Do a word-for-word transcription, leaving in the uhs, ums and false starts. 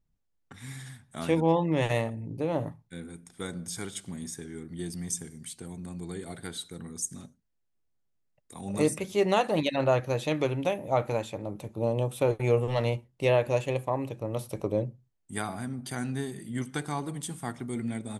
Çok Aynen. olmuyor yani, değil mi? Evet, ben dışarı çıkmayı seviyorum. Gezmeyi seviyorum işte. Ondan dolayı arkadaşlıklarım arasında. Onlar E, peki nereden genelde arkadaşların, bölümden arkadaşlarına mı takılıyorsun yoksa yurdun hani diğer arkadaşlarıyla falan mı takılıyorsun? Nasıl takılıyorsun? ya hem kendi yurtta kaldığım için farklı bölümlerden